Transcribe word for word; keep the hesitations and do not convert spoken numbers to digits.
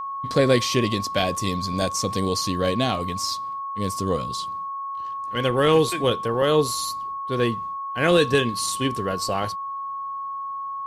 we play like shit against bad teams, and that's something we'll see right now against against the Royals. I mean, the Royals, what, the Royals, do they, I know they didn't sweep the Red Sox.